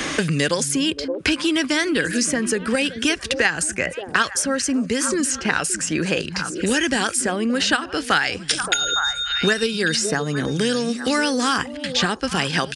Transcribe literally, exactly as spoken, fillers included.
Middle seat, picking a vendor who sends a great gift basket, outsourcing business tasks you hate. What about selling with Shopify? Whether you're selling a little or a lot, Shopify helps